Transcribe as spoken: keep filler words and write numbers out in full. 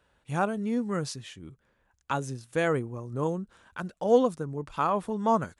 He had a numerous issue, as is very well known, and all of them were powerful monarchs